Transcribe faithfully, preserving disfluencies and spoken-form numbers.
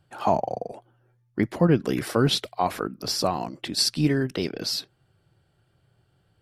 Hall reportedly first offered the song to Skeeter Davis.